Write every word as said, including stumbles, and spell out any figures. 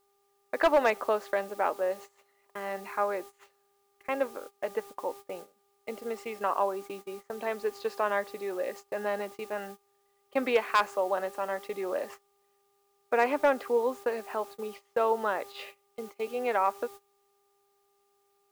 a couple of my close friends about this and how it's kind of a difficult thing. Intimacy is not always easy. Sometimes it's just on our to-do list, and then it's even can be a hassle when it's on our to-do list. But I have found tools that have helped me so much in taking it off of